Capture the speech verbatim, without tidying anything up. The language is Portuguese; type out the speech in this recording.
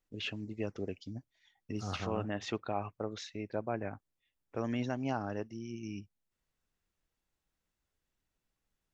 eles chamam de viatura aqui, né? Eles te Aham. fornecem o carro para você trabalhar. Pelo menos na minha área de